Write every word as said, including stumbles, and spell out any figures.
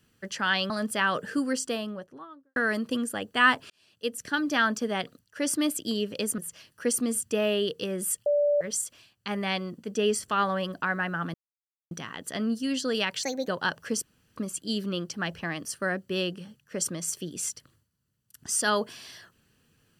we're trying to balance out who we're staying with longer and things like that. It's come down to that Christmas Eve is Christmas Day is first, and then the days following are my mom and dad's. And usually, actually, we go up Christmas evening to my parents for a big Christmas feast. So